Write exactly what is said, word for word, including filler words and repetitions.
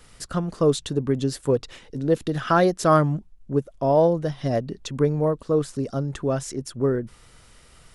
come close to the bridge's foot. It lifted high its arm with all the head to bring more closely unto us its word.